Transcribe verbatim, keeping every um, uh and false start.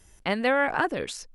And there are others.